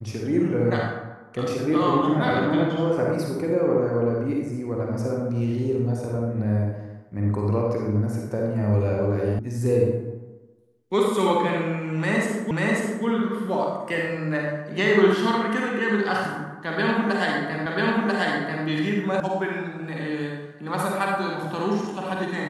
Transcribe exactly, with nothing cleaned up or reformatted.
شرير آه، نعم. كان اه شرير آه، من- بمعنى نعم بمعنى كان. ان هو خبيث وكده، ولا ولا بيأذي، ولا مثلا بيغير مثلا آه، من قدرات الناس التانية، ولا ولا يعني ازاي؟ بص هو كان ماسك كل دول في بعض، كان جايب الشر كده، جايب الاخره، كان بيعمل كل حاجه، كان بيعمل كل حاجه، كان بيغير مثلا حب ان ان مثلا حد ما اختاروش واختار حد تاني.